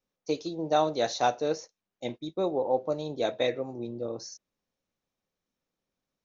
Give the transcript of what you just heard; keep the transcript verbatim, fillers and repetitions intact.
taking down their shutters and people were opening their bedroom windows.